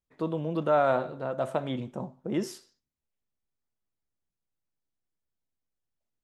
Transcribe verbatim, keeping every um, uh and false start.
todo mundo da, da, da família, então. Foi isso?